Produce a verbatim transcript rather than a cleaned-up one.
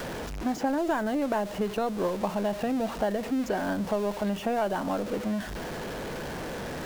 مثلا زنای بدحجاب رو با حالتهای مختلف میزنن تا واکنش‌های آدم‌ها رو ببینن.